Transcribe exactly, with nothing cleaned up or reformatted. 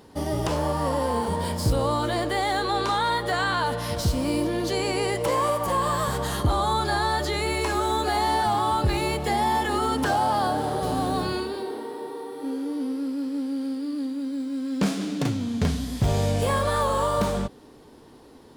それでもまだ信じてた同じ夢を見てると、山を